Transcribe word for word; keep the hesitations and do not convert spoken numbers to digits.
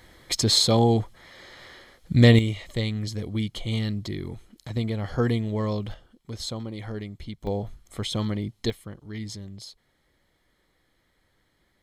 to so many things that we can do. I think in a hurting world with so many hurting people for so many different reasons,